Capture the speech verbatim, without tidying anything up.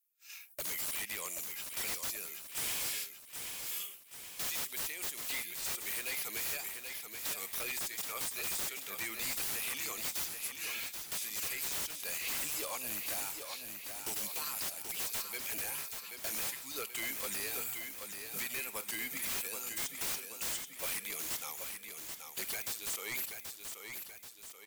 at man kan få Helligånden, man kan få Helligånden. Sidste Matthæus-evangeliet, som jeg heller ikke har med her, heller ikke har med her, som er prædikteksten også næste søndag, det er jo lige den der Helligånden. Så de kan ikke søndag Helligånden, der åbenbarer sig og viser sig, hvem han er. At man skal ud og døbe og lære ved netop at døbe i fader, døbe i søn og Helligåndens navn. Det er glat, det så ikke, glat, det så ikke, glat, det så ikke.